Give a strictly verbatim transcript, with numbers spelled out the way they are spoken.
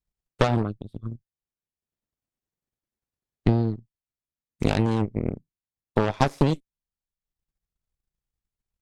فاهمك يا صاحبي. إمم. يعني هو حَس بيك؟